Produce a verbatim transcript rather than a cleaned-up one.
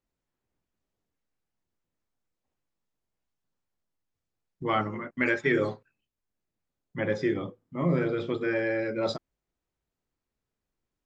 Bueno, me- merecido, merecido, ¿no? Después de, de la